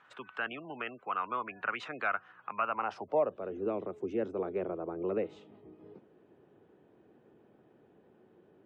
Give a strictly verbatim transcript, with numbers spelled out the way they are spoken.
dubte ni un moment quan el meu amic Ravi Shankar em va demanar suport per ajudar els refugiats de la guerra de Bangladesh.